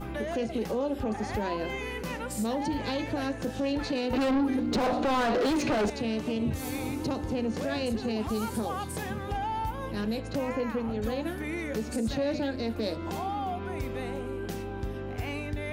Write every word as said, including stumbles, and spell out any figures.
successfully all across Australia. Multi-A-Class Supreme Champion, Top five East Coast Champion, Top ten Australian Champion colt. Our next horse entering the arena is Concerto F F.